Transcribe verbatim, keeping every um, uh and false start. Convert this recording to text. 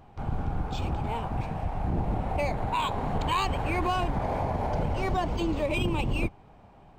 Check it out. There. Ah, ah, the earbud. The earbud things are hitting my ear.